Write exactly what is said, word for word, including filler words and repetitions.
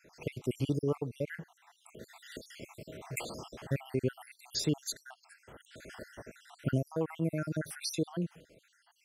make the heat a little better. See it's got an oil ring around there for sealing.